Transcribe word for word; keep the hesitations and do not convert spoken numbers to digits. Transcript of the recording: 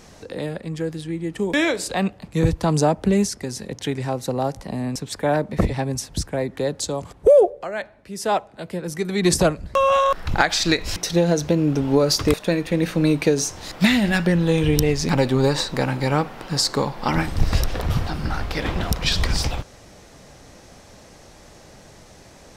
uh, enjoy this video too. Yes, and give it a thumbs up please, because it really helps a lot, and subscribe if you haven't subscribed yet. So woo! All right, peace out. Okay, let's get the video started. Actually, today has been the worst day of twenty twenty for me, because man, I've been really lazy. Gotta do this, gotta get up, let's go. All right, I'm not kidding now, I'm just gonna sleep.